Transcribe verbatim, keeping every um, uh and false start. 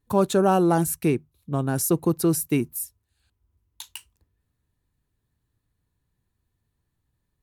Cultural Landscape nọ na Sokoto State.